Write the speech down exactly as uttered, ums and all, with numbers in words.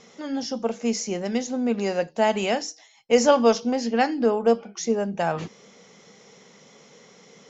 Amb una superfície de més d'un milió d'hectàrees, és el bosc més gran d'Europa occidental.